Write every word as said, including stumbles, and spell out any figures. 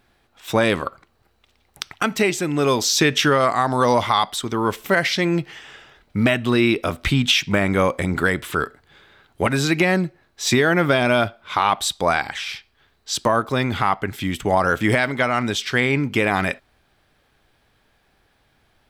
flavor. I'm tasting little Citra Amarillo hops with a refreshing medley of peach, mango, and grapefruit. What is it again? Sierra Nevada Hop Splash. Sparkling hop-infused water. If you haven't got on this train, get on it.